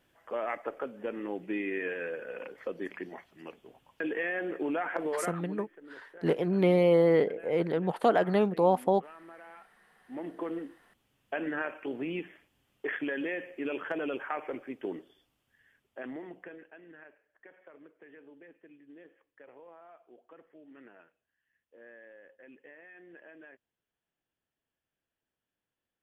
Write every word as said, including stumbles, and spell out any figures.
أعتقد أنه بصديقي محسن مرزوق الآن ألاحظ أحسن منه، لأن المحتوى الأجنبي متفوق. ممكن أنها تضيف إخلالات إلى الخلل الحاصل في تونس، ممكن أنها تكثر من التجاذبات اللي الناس كرهوها وقرفوا منها. الآن أنا